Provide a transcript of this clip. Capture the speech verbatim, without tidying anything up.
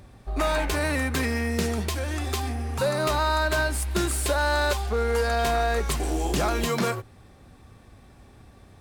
My baby, they want us to separate. Girl, you make